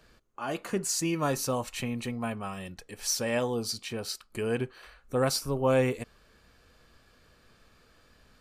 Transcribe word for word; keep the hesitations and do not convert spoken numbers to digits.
I could see myself changing my mind if Sail is just good the rest of the way.